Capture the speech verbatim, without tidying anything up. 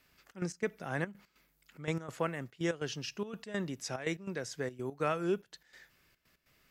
Und es gibt eine Menge von empirischen Studien, die zeigen, dass wer Yoga übt,